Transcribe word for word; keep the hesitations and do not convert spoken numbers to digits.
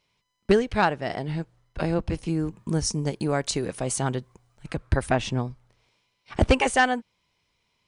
really proud of it, and hope, I hope if you listen that you are too, if I sounded like a professional. I think I sounded